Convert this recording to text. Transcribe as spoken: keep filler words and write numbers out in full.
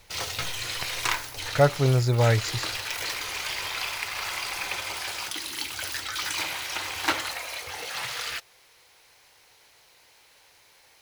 Как вы называетесь?